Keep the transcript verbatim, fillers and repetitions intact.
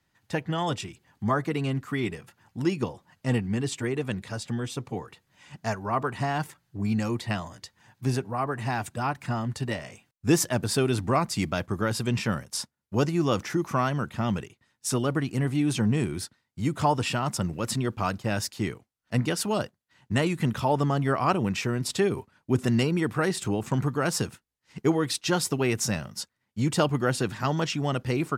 Technology, marketing and creative, legal, and administrative and customer support. At Robert Half, we know talent. Visit robert half dot com today. This episode is brought to you by Progressive Insurance. Whether you love true crime or comedy, celebrity interviews or news, you call the shots on what's in your podcast queue. And guess what? Now you can call them on your auto insurance too, with the Name Your Price tool from Progressive. It works just the way it sounds. You tell Progressive how much you want to pay for